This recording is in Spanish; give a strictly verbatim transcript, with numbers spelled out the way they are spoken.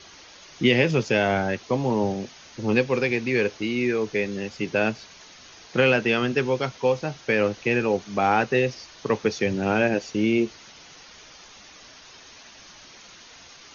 Y es eso, o sea, es como es un deporte que es divertido, que necesitas relativamente pocas cosas, pero es que los bates profesionales así